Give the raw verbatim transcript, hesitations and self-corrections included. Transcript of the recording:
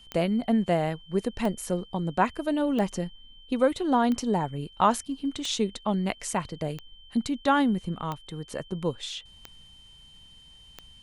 Then and there, with a pencil on the back of an old letter, he wrote a line to Larry asking him to shoot on next Saturday and to dine with him afterwards at the Bush.